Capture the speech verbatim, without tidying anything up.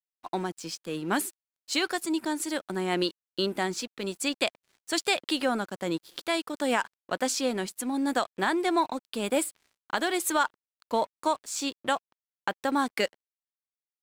お待ちしています。就活に関するお悩み、インターンシップについて、そして企業の方に聞きたいことや私への質問など何でも OK です。アドレスはここしろアットマーク